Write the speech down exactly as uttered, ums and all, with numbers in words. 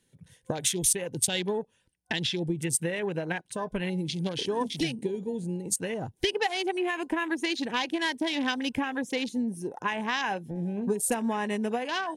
Like she'll sit at the table and she'll be just there with her laptop and anything she's not sure, she just Googles and it's there. Think about anytime you have a conversation. I cannot tell you how many conversations I have mm-hmm. with someone and they're like, oh,